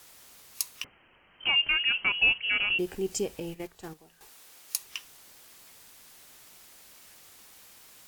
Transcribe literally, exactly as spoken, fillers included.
देख लीजिए a rectangle।